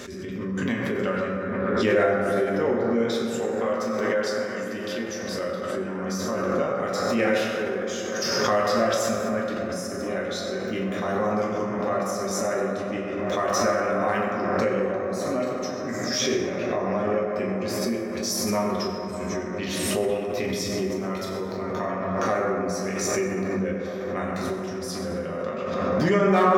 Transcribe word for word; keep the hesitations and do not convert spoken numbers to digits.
Güney Federal yerel düzeyde orada da şimdi Sol Parti'nin de gerçekten yüzde iki buçuk zaten düzeyinde olması da artık diğer e, küçük partiler sınıfına girmesi, diğer işte diyelim Hayvanları Koruma Partisi vesaire gibi partilerle aynı grupta yer alması bunlar tabii çok üzücü şeyler. Almanya demokrasi açısından da çok üzücü. Bir sol temsiliyetin artık ortadan kaybolması ve istediğinin de merkez oturmasıyla beraber. Bu yönden